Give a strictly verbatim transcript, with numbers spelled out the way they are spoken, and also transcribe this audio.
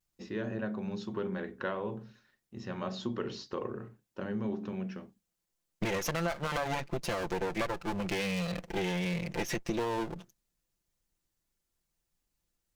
decías, era como un supermercado y se llama Superstore. También me gustó mucho. Mira, esa no la, no la había escuchado, pero claro, como que eh, ese estilo